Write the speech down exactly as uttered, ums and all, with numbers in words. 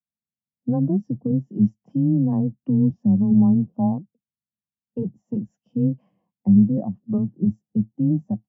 Number sequence is T nine two seven one four eight six K and date of birth is eighteen September